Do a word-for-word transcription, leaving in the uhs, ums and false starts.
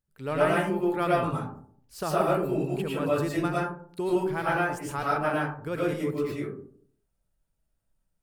लडाइँको क्रममा सहरको मुख्य मस्जिदमा तोपखाना स्थापना गरिएको थियो।